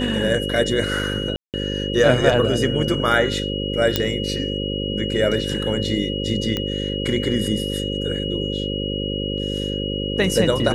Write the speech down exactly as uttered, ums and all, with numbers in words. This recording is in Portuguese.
né? Ficar de... ia, é ia produzir muito mais pra gente do que elas ficam de, de, de cri-crisice, né? Duas. Tem sentido. Então, tá